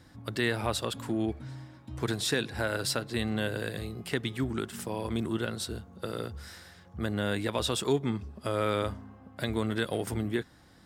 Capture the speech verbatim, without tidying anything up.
Og det har så også kunne potentielt have sat en, en kæp i hjulet for min uddannelse. Men jeg var så også åben angående det over for min virksomhed.